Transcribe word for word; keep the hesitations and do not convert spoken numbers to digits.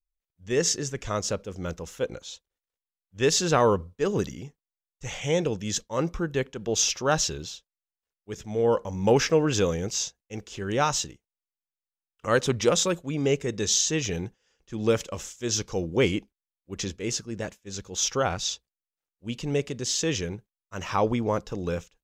This is the concept of mental fitness. This is our ability to handle these unpredictable stresses with more emotional resilience and curiosity. All right, so just like we make a decision to lift a physical weight, which is basically that physical stress, we can make a decision on how we want to lift